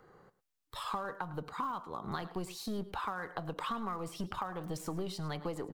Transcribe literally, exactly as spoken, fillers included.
part of the problem? Like, was he part of the problem or was he part of the solution? Like, was it